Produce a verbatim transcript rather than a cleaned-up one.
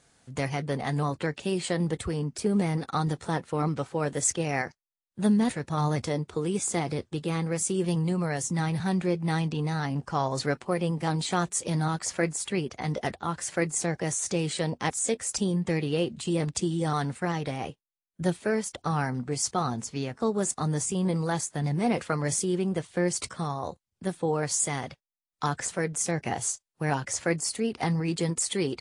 There had been an altercation between two men on the platform before the scare. The Metropolitan Police said it began receiving numerous nine hundred ninety-nine calls reporting gunshots in Oxford Street and at Oxford Circus Station at sixteen thirty-eight G M T on Friday. The first armed response vehicle was on the scene in less than a minute from receiving the first call, the force said. Oxford Circus, where Oxford Street and Regent Street,